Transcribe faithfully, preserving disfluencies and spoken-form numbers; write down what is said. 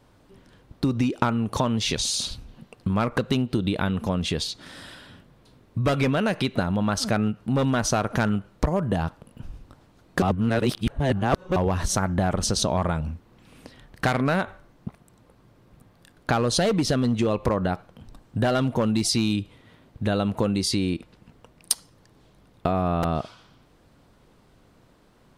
to the unconscious. Marketing to the unconscious. Bagaimana kita memasarkan memasarkan produk ke bawah sadar seseorang? Karena kalau saya bisa menjual produk dalam kondisi dalam kondisi uh,